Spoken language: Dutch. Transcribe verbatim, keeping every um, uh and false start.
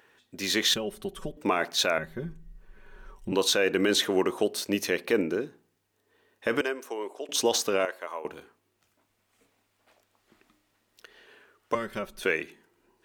die zichzelf tot God maakt zagen, omdat zij de mensgeworden God niet herkenden, hebben hem voor een godslasteraar gehouden. Paragraaf twee.